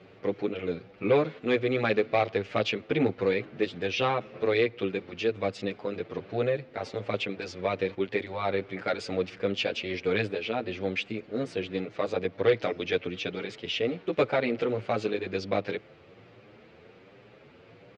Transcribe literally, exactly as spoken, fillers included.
propunerile lor. Noi venim mai departe, facem primul proiect, deci deja proiectul de buget va ține cont de propuneri, ca să nu facem dezbateri ulterioare prin care să modificăm ceea ce ei își doresc deja, deci vom ști însăși din faza de proiect al bugetului ce doresc ieșenii, după care intrăm în fazele de dezbatere